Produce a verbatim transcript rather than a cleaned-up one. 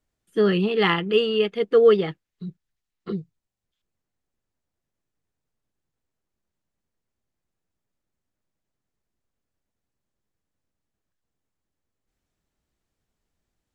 Người hay là đi theo tour vậy?